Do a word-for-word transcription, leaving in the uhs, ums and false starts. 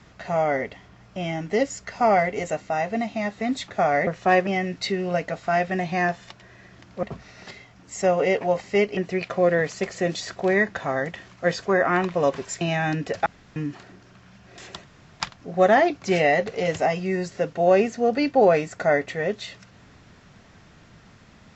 card. And this card is a five and a half inch card, or five into like a five and a half, so it will fit in three quarter six inch square card, or square envelope. And um, what I did is I used the Boys Will Be Boys cartridge,